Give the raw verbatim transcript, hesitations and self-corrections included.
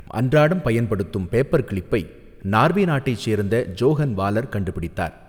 அன்றாடம் பயன்படுத்தும் பேப்பர் கிளிப்பை நார்வே நாட்டைச் சேர்ந்த ஜோஹன் வாலர் கண்டுபிடித்தார்.